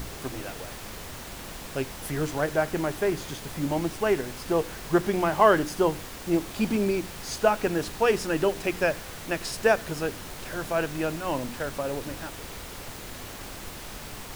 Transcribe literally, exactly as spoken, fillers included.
for me that way. Like, fear's right back in my face just a few moments later. It's still gripping my heart. It's still, you know, keeping me stuck in this place, and I don't take that next step because I'm terrified of the unknown. I'm terrified of what may happen.